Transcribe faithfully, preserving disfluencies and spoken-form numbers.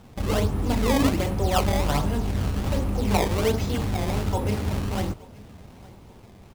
มันมันไม่เหมือนกันตัวเลยเหรอกูบอกว่าพี่แพ้เขาไม่